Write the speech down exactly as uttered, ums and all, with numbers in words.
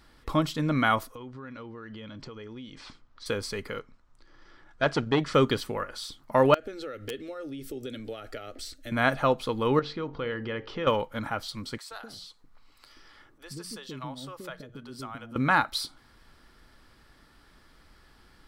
punched in the mouth over and over again until they leave, says Seikote. That's a big focus for us. Our weapons are a bit more lethal than in Black Ops, and that helps a lower skill player get a kill and have some success. This decision also affected the design of the maps.